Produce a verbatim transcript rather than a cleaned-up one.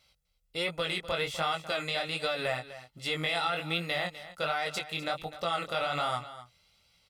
एह् बड़ी परेशान करने आह्ली गल्ल ऐ जे में हर म्हीनै कराए च किन्ना भुगतान करा ना आं।